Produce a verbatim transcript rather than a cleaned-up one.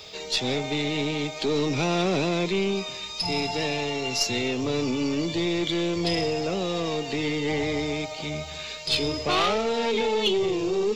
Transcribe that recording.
छवि तुम्हारी थी जैसे मंदिर में लो दिए की, छुपा लो यूं